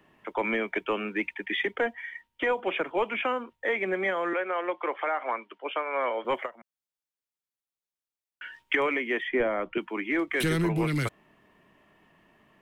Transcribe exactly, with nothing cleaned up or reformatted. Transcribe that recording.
νοσοκομείου και τον δείκτη της είπε, και όπως ερχόντουσαν έγινε μια, ένα ολόκληρο φράγμα, το πώς ένα οδόφραγμα και όλη η ηγεσία του Υπουργείου και, και να μην πούνε μέσα.